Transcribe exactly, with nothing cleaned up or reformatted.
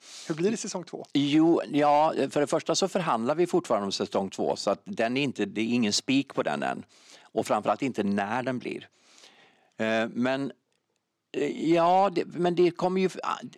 Hur blir det säsong två? Jo, ja, för det första så förhandlar vi fortfarande om säsong två, så att den är inte, det är ingen spik på den än. Och framförallt inte när den blir. Men ja, det, men det kommer ju,